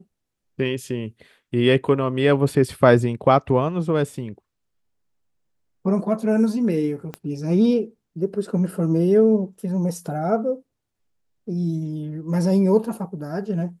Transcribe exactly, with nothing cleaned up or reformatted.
Sim, sim. E a economia você se faz em quatro anos ou é cinco? Foram quatro anos e meio que eu fiz. Aí, depois que eu me formei, eu fiz um mestrado, e... mas aí em outra faculdade, né?